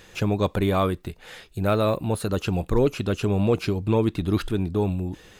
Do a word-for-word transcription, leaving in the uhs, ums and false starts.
ćemo ga prijaviti i nadamo se da ćemo proći, da ćemo moći obnoviti društveni dom u